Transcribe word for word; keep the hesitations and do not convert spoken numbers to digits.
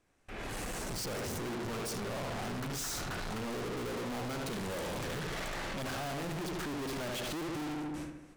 It's like three points in a row. I'm going to look at the momentum roll here. And Han, in his previous match, did beat